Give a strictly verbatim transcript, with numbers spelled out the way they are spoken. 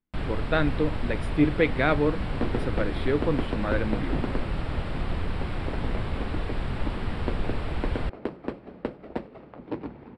Por tanto, la extirpe Gabor desapareció cuando su madre murió.